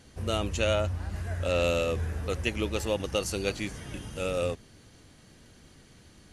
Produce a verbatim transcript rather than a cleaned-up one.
आमच्या प्रत्येक लोकसभा मतदारसंघाची